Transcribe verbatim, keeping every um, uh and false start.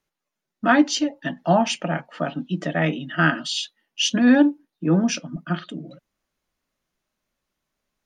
Meitsje in ôfspraak foar in itery yn Haas sneon jûns om acht oere.